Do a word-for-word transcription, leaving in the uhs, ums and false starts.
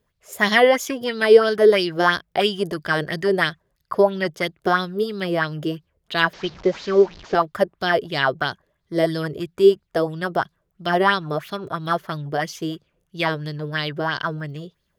ꯁꯍꯔ ꯑꯁꯤꯒꯤ ꯃꯌꯣꯜꯗ ꯂꯩꯕ ꯑꯩꯒꯤ ꯗꯨꯀꯥꯟ ꯑꯗꯨꯅ ꯈꯣꯡꯅ ꯆꯠꯄ ꯃꯤ ꯃꯌꯥꯝꯒꯤ ꯇ꯭ꯔꯥꯐꯤꯛꯇꯁꯨ ꯆꯥꯎꯈꯠꯄ ꯌꯥꯕ ꯂꯂꯣꯟ ꯏꯇꯤꯛ ꯇꯧꯅꯕ ꯚꯔꯥ ꯃꯐꯝ ꯑꯃ ꯐꯪꯕ ꯑꯁꯤ ꯌꯥꯝꯅ ꯅꯨꯡꯉꯥꯏꯕ ꯑꯃꯅꯤ꯫